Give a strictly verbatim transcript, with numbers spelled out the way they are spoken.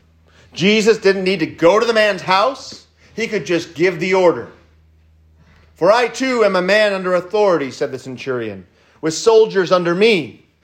Jesus didn't need to go to the man's house. He could just give the order. For I too am a man under authority, said the centurion, with soldiers under me.